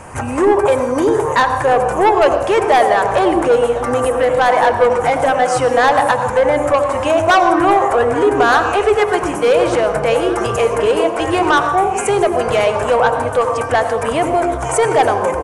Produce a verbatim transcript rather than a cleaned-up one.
You and Me ak Bour Guedala El Gueye mi ngi préparé album international ak beneen portugais Paulo Lima invité petit déj tey di El Gueye Didier Maxu Seynabou Ndiaye yow ak ñu toog ci plateau bi yëpp seen ganam